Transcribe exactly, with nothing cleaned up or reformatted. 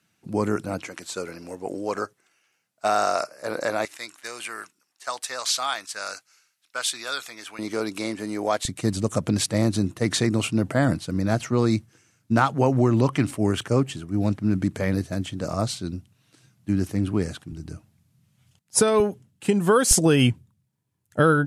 water, they're not drinking soda anymore, but water. Uh, and, and I think those are telltale signs. Uh, especially the other thing is when you go to games and you watch the kids look up in the stands and take signals from their parents. I mean, that's really not what we're looking for as coaches. We want them to be paying attention to us and do the things we ask them to do. So conversely, or